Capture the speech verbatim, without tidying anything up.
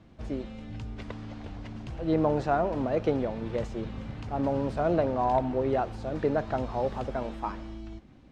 而夢想唔係一件容易嘅事，但夢想令我每日想變得更好，跑得更快。